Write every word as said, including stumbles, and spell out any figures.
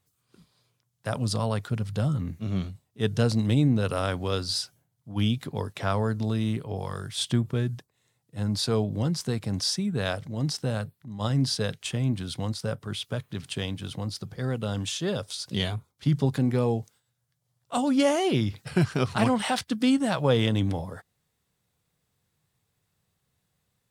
that was all I could have done. Mm-hmm. It doesn't mean that I was weak or cowardly or stupid. And so once they can see that, once that mindset changes, once that perspective changes, once the paradigm shifts, yeah. people can go, oh, yay, I don't have to be that way anymore.